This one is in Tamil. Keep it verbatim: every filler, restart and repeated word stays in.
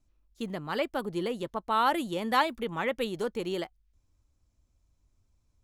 இந்த மலைப்பகுதில எப்பப் பாரு ஏன் தான் இப்படி மழை பெய்யுதோ தெரியல.